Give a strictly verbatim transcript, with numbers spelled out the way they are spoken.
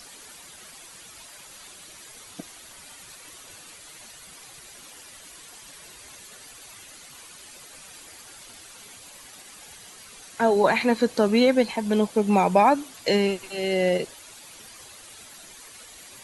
او احنا في الطبيعي بنحب نخرج مع بعض. آه،